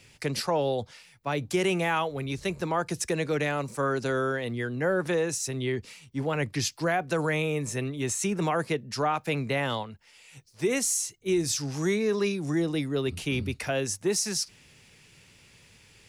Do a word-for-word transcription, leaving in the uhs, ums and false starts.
control by getting out when you think the market's going to go down further and you're nervous and you you want to just grab the reins and you see the market dropping down. This is really, really, really key because this is